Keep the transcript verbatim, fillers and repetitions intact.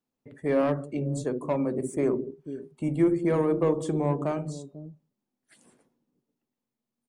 appeared in the comedy film. Did you hear about the Morgans?